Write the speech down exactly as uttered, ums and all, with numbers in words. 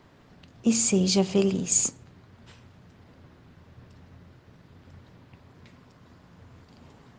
e seja feliz.